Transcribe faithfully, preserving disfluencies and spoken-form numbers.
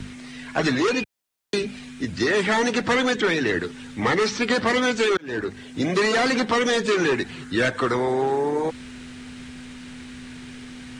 అది లేదు. ఈ దేహానికి పరిమితం లేడు, మనస్సుకి పరిమితం లేడు, ఇంద్రియాలకి పరిమితం లేడు, ఎక్కడో